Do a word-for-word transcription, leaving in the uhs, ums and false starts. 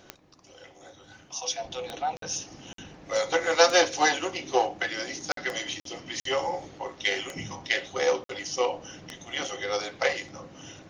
José Antonio Hernández. Bueno, Antonio Hernández fue el único periodista que me visitó en prisión, porque el único que el juez autorizó, que es curioso que era del país, ¿no?